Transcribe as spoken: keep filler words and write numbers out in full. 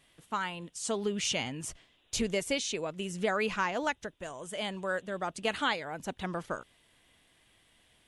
find solutions to this issue of these very high electric bills, and we're they're about to get higher on September first.